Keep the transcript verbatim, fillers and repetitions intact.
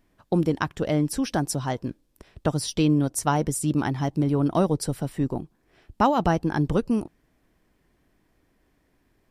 um den aktuellen Zustand zu halten. Doch es stehen nur zwei bis siebeneinhalb Millionen Euro zur Verfügung. Bauarbeiten an Brücken